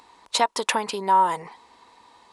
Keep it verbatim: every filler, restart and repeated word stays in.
Chapter twenty-nine.